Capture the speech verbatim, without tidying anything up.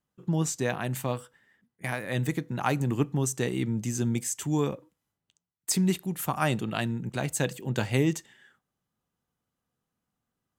Rhythmus, der einfach, ja, er entwickelt einen eigenen Rhythmus, der eben diese Mixtur ziemlich gut vereint und einen gleichzeitig unterhält